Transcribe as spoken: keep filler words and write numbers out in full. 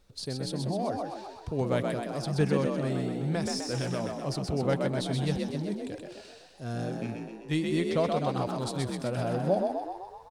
Scener som har påverkat, alltså berört mig mest, eller alltså påverkat mig så jättemycket. Uh, det, det är klart att man har haft någon snyftare här och var.